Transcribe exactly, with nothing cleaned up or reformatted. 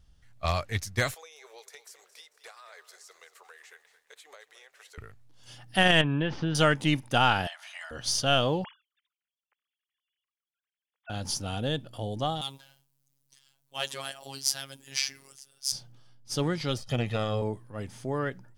Uh, it's definitely, it will take some deep dives and some information that you might be interested in. And this is our deep dive here. So, that's not it. Hold on. Why do I always have an issue with this? So we're just going to go right for it.